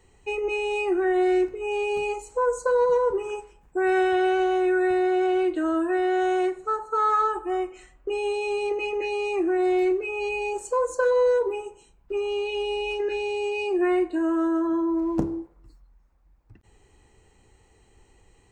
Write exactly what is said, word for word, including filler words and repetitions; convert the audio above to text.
Mi, re, mi, sol, sol, mi, re, re, do, re, fa, fa, re, mi, mi, mi, re, mi, sol, sol, mi, mi, mi, re, do.